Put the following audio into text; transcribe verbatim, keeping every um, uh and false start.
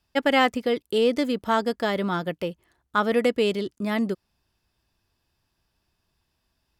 നിരപരാധികൾ ഏതു വിഭാഗക്കാരുമാകട്ടെ, അവരുടെ പേരിൽ ഞാൻ ദുഃഖിക്കുന്നു.